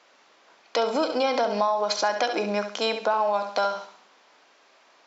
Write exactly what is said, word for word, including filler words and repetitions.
The wood near the mall was flooded with milky brown water.